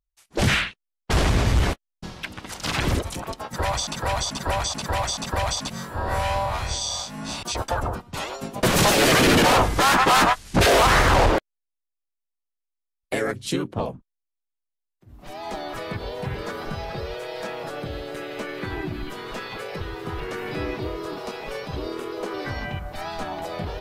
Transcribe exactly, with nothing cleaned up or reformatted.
Frost, frost, frost, frost, frost, frost. Super. Eric Chupo.